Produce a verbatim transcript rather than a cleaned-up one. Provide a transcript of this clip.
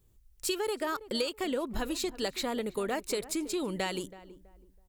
చివరగా, లేఖలో భవిష్యత్ లక్ష్యాలను కూడా చర్చించి ఉండాలి.